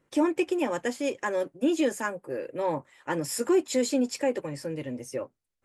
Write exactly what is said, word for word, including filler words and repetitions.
基本的には私、あの、にじゅうさんくの、あの、すごい中心に近いところに住んでるんですよ。